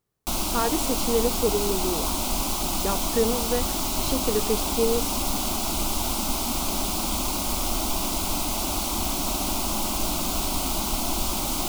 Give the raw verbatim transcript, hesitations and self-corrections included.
Sadece seçimlerin sorumluluğu var. Yaptığınız ve bir şekilde seçtiğiniz